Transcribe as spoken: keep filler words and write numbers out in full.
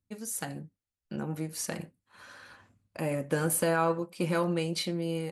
vivo sem, não vivo sem. É, dança é algo que realmente me